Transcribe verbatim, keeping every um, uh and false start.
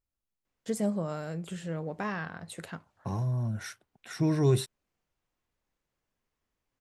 之前和就是我爸去看。哦，叔叔叔